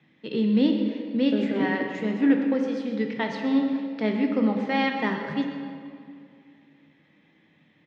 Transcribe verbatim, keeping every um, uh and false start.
aimé, mais Mmh tu mh. as tu as vu le processus de création, tu as vu comment faire, tu as appris